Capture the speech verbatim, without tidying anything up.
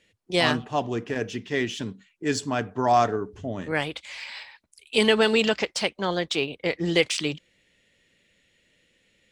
yeah. on public education is my broader point. Right. You know, when we look at technology, it literally